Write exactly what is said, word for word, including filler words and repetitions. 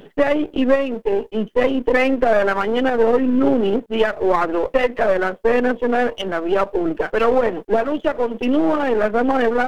seis y veinte y seis y treinta de la mañana de hoy, lunes, día cuatro, cerca de la sede nacional en la vía pública. Pero bueno, la lucha continúa y las damas de blanco